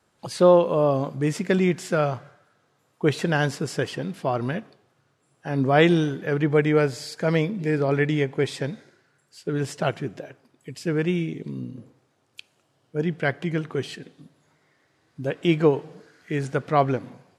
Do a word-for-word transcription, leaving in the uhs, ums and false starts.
So uh, basically it's a question answer session format, and while everybody was coming, there is already a question, so we'll start with that. It's a very um, very practical question. The ego is the problem.